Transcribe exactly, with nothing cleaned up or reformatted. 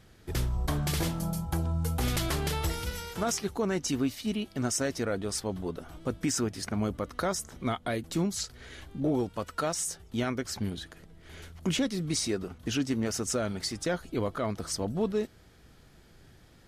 Нас легко найти в эфире и на сайте Радио Свобода. Подписывайтесь на мой подкаст на iTunes, Google Podcasts, Яндекс.Мьюзик. Включайтесь в беседу, пишите мне в социальных сетях и в аккаунтах Свободы.